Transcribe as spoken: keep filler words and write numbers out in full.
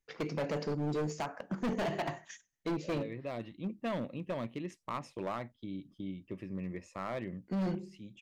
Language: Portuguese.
Porque tu vai estar todo mundo de ressaca. Enfim. É verdade. Então, então, aquele espaço lá que, que, que eu fiz meu aniversário, hum. um sítio